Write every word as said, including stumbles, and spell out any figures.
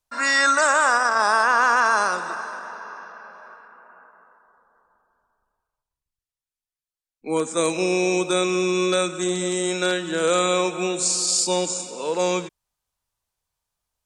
وثمود الذين جابوا الصخر